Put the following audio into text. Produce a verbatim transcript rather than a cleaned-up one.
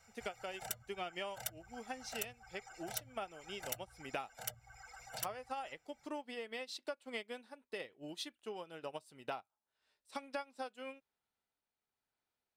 퍼센트 가까이 급등하며 오후 한 시엔 백오십만 원이 넘었습니다. 자회사 에코프로비엠의 시가총액은 한때 오십조 원을 넘었습니다. 상장사 중